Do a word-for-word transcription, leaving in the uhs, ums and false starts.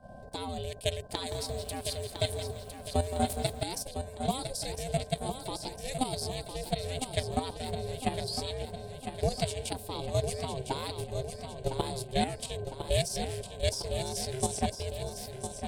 tal ali, que ele caiu, assim, no travesseiro, pegou, foi no F T P S, logo em seguida ele teve uma falta igualzinha, que infelizmente quebrou a perna do Jairzinho. Muita gente já falou de maldade do Miles Garrett, esse, esse lance contra a Beatles.